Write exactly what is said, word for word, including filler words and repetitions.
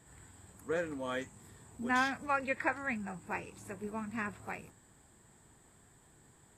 red and white. Which no, well, you're covering the white, so we won't have white.